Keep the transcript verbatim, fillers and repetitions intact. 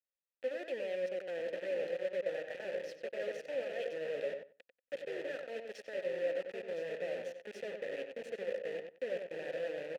But we are not like describing the other people in our base, and so very considerately, correct the matter later.